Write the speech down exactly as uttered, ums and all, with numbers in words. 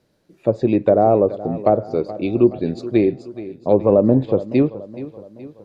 Facilitarà a les comparses i grups inscrits els elements festius.